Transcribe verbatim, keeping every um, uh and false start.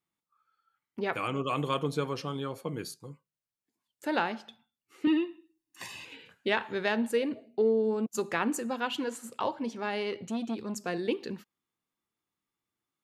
Ja. Der eine oder andere hat uns ja wahrscheinlich auch vermisst, ne? Vielleicht. Ja, wir werden sehen. Und so ganz überraschend ist es auch nicht, weil die, die uns bei LinkedIn